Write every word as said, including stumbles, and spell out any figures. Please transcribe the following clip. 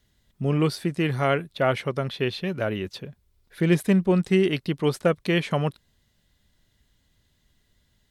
মূল্যস্ফীতির হার চার শতাংশে এসে দাঁড়িয়েছে। ফিলিস্তিনপন্থী একটি প্রস্তাবকে সমর্থন